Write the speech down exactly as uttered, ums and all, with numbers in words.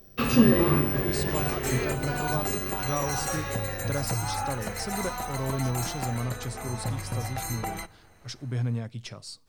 Vyspat a interpretovat události, které se už staly. Jak se bude o roli Miloše Zemana v česko-ruských vztazích mluvit, až uběhne nějaký čas?